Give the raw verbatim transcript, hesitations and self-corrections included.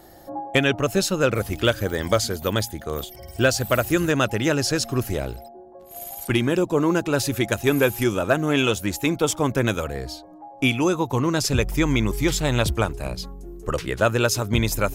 En el proceso del reciclaje de envases domésticos, la separación de materiales es crucial. Primero con una clasificación del ciudadano en los distintos contenedores y luego con una selección minuciosa en las plantas, propiedad de las administraciones.